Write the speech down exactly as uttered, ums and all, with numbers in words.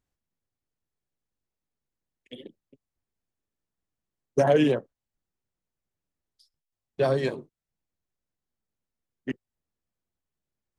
ده حقيقة. ده حقيقة.